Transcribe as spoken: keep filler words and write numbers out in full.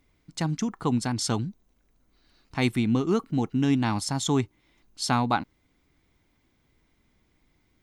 chăm chút không gian sống. Thay vì mơ ước một nơi nào xa xôi, sao bạn